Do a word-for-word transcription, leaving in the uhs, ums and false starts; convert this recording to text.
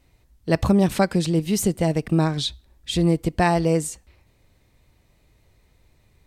La première fois que je l'ai vu, c'était avec Marge. Je n'étais pas à l'aise.